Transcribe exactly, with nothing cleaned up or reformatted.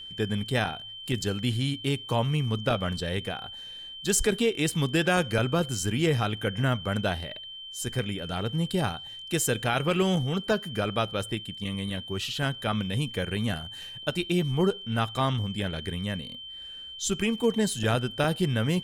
ਤੇ ਦਿਨ ਕਿਹਾ ਕਿ ਜਲਦੀ ਹੀ ਇਹ ਕੌਮੀ ਮੁੱਦਾ ਬਣ ਜਾਏਗਾ, ਜਿਸ ਕਰਕੇ ਇਸ ਮੁੱਦੇ ਦਾ ਗੱਲਬਾਤ ਜ਼ਰੀਏ ਹੱਲ ਕੱਢਣਾ ਬਣਦਾ ਹੈ। ਸਿਖਰਲੀ ਅਦਾਲਤ ਨੇ ਕਿਹਾ ਕਿ ਸਰਕਾਰ ਵੱਲੋਂ ਹੁਣ ਤੱਕ ਗੱਲਬਾਤ ਵਾਸਤੇ ਕੀਤੀਆਂ ਗਈਆਂ ਕੋਸ਼ਿਸ਼ਾਂ ਕੰਮ ਨਹੀਂ ਕਰ ਰਹੀਆਂ ਅਤੇ ਇਹ ਮੁੜ ਨਾਕਾਮ ਹੁੰਦੀਆਂ ਲੱਗ ਰਹੀਆਂ ਨੇ। ਸੁਪਰੀਮ ਕੋਰਟ ਨੇ ਸੁਝਾਅ ਦਿੱਤਾ ਕਿ ਨਵੇਂ